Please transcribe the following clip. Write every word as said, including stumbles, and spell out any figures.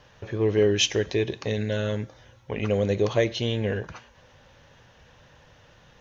People are very restricted in um, when you know when they go hiking or